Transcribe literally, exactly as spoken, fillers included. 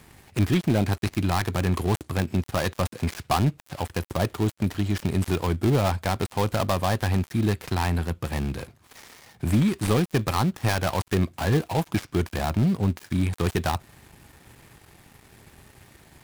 In Griechenland hat sich die Lage bei den Großbränden zwar etwas entspannt, auf der zweitgrößten griechischen Insel Euböa gab es heute aber weiterhin viele kleinere Brände. Wie solche Brandherde aus dem All aufgespürt werden und wie solche Daten